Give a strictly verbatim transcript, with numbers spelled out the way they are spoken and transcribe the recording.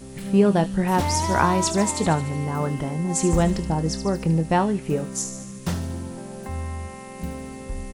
feel that perhaps her eyes rested on him now and then as he went about his work in the valley fields.